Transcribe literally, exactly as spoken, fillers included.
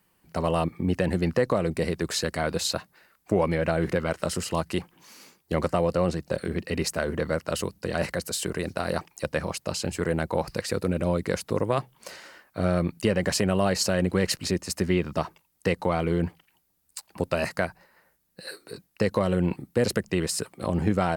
tavallaan miten hyvin tekoälyn kehityksessä ja käytössä huomioidaan yhdenvertaisuuslaki, jonka tavoite on sitten edistää yhdenvertaisuutta ja ehkäistä syrjintää ja, ja tehostaa sen syrjinnän kohteeksi joutuneiden oikeusturvaa. Öö, tietenkään siinä laissa ei niin kuin eksplisiittisesti viitata tekoälyyn, mutta ehkä tekoälyn perspektiivissä on hyvä